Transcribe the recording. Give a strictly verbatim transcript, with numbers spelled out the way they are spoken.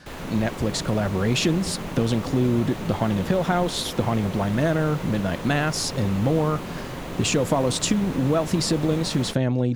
Netflix collaborations. Those include The Haunting of Hill House, The Haunting of Bly Manor, Midnight Mass, and more. The show follows two wealthy siblings whose family